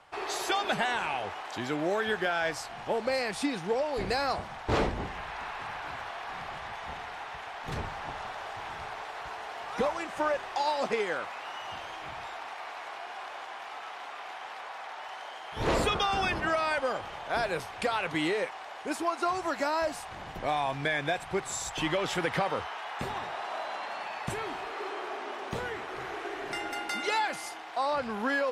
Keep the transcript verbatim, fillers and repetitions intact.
Somehow. She's a warrior, guys. Oh, man, she is rolling now. Going for it all here. Samoan driver. That has got to be it. This one's over, guys. Oh, man, that's puts... She goes for the cover. One, two, three. Yes! Unreal.